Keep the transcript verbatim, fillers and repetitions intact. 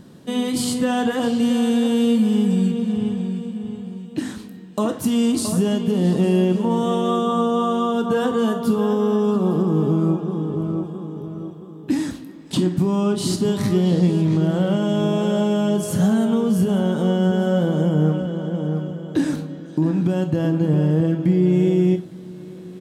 اشترني آتیش زده مادر تو که پشت خیمه از هنوزم اون بدن بی